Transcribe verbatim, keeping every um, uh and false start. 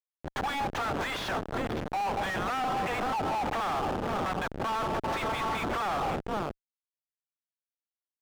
twin transition of the last eight football club and the past T B C club.